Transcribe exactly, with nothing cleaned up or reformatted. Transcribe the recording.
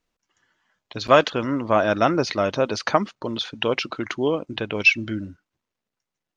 Des Weiteren war er Landesleiter des Kampfbundes für Deutsche Kultur und der Deutschen Bühnen.